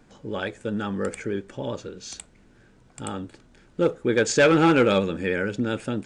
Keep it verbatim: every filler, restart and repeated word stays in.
like the number of true pauses. And look, we've got seven hundred of them here. Isn't that fantastic?